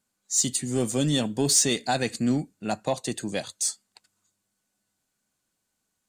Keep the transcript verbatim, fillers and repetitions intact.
Si tu veux venir bosser avec nous, la porte est ouverte.